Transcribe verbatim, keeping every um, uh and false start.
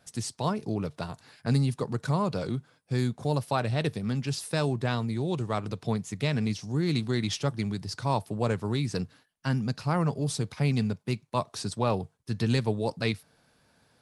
despite all of that. And then you've got Ricciardo, who qualified ahead of him and just fell down the order out of the points again. And he's really, really struggling with this car for whatever reason. And McLaren are also paying him the big bucks as well to deliver what they've